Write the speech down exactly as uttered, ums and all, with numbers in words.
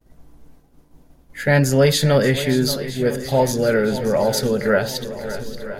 Translational issues with Paul's letters were also addressed.